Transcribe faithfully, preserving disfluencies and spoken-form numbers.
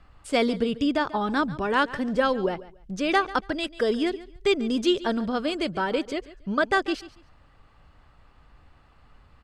celebrity दा औना बड़ा खंझाऊ ऐ जेह्ड़ा अपने करियर ते निजी अनुभवें दे बारे च मता किश